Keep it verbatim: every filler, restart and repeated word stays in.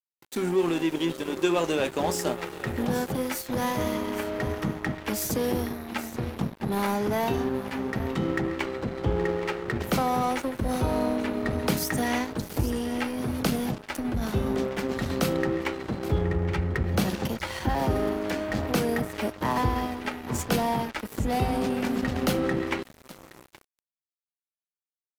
Toujours le débrief de nos devoirs de vacances.